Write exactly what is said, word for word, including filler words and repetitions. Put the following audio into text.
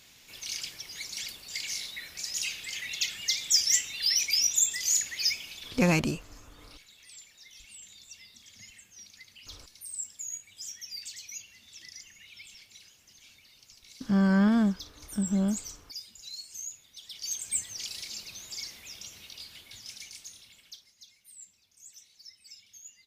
ยังไงดีอืมอือฮึ